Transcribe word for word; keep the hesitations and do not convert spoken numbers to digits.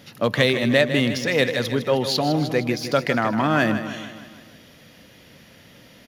Okay, okay and that, and that being said, as with those songs that get stuck in our mind,